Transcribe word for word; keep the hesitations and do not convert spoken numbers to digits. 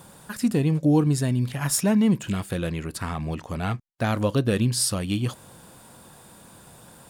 وقتی داریم غر میزنیم که اصلا نمیتونم فلانی رو تحمل کنم، در واقع داریم سایه